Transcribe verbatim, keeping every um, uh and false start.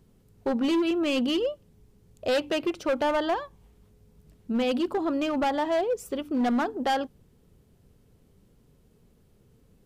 उबली हुई मैगी एक पैकेट छोटा वाला। मैगी को हमने उबाला है सिर्फ नमक डाल